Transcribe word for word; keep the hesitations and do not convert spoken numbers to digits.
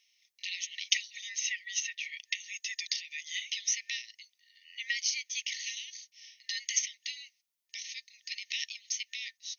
Dans la journée, Caroline, Cyrus a dû arrêter de travailler. Et on sait pas, une maladie génétique rare donne des symptômes parfois qu'on ne connaît pas et on ne sait pas